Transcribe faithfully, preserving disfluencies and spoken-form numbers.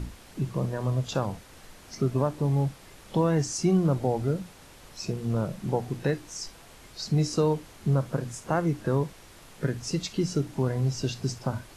и то няма начало. Следователно, той е син на Бога, син на Бог Отец, в смисъл на представител пред всички сътворени същества.